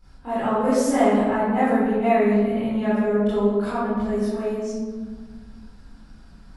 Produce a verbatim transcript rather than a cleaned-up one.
I'd always said I'd never be married in any of your dull, commonplace ways.